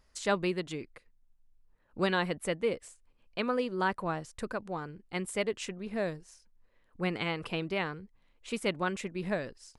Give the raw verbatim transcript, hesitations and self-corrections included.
shall be the Duke." When I had said this, Emily likewise took up one and said it should be hers. When Anne came down, she said one should be hers.